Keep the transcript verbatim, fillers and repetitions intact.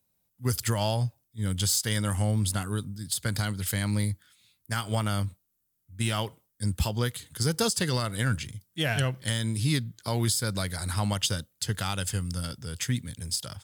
withdrawal, you know, just stay in their homes, not really spend time with their family, not want to be out in public, because that does take a lot of energy. Yeah. Yep. And he had always said like on how much that took out of him, the the treatment and stuff.